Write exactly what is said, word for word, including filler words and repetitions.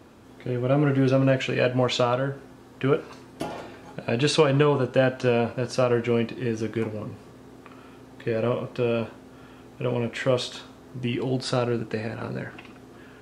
Okay, what I'm going to do is I'm going to actually add more solder to it, uh, just so I know that that, uh, that solder joint is a good one. Okay, I don't, uh, I don't want to trust the old solder that they had on there.